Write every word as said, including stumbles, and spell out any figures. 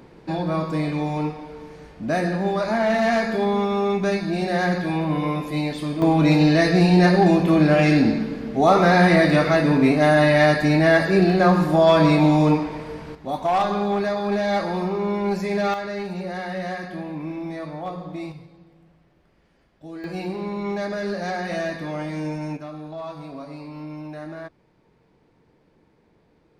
مبطلون بل هو آيات بينات في صدور الذين أوتوا العلم وما يجحد بآياتنا إلا الظالمون وقالوا لولا أنزل عليه آيات من ربه قل إنما الآيات عند الله وإنما